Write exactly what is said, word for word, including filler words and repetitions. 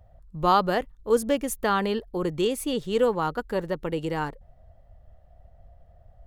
பாபர் உஸ்பெகிஸ்தானில் ஒரு தேசிய ஹீரோவாக கருதப்படுகிறார்.